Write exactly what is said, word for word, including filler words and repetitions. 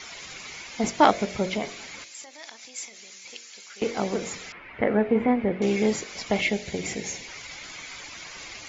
As part of the project, seven artists have been picked to create artworks that represent the various special places.